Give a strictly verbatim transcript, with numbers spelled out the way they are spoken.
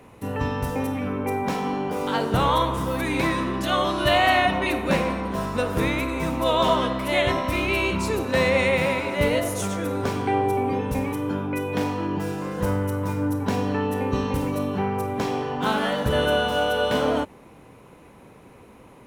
I long for you, don't let me wait. Loving you more can't be too late, it's true. I love